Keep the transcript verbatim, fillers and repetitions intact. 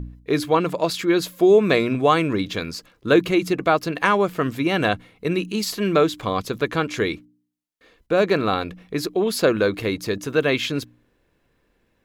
is one of Austria's four main wine regions, located about an hour from Vienna in the easternmost part of the country. Burgenland is also located to the nation's